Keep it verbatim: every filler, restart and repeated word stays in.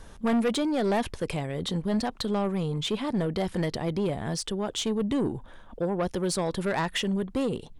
When Virginia left the carriage and went up to Laureen, she had no definite idea as to what she would do, or what the result of her action would be.